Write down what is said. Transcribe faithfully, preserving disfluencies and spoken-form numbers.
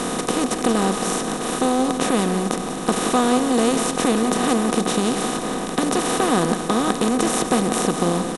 kid gloves, all trimmed, a fine lace-trimmed handkerchief, and a fan are indispensable.